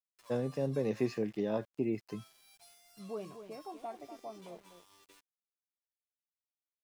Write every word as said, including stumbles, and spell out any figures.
también tiene el beneficio del que ya adquiriste. Bueno, quiero contarte que cuando